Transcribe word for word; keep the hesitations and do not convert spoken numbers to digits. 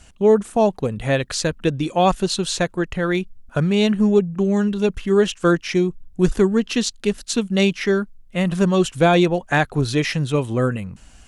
Lord Falkland had accepted the office of secretary, a man who adorned the purest virtue with the richest gifts of nature and the most valuable acquisitions of learning.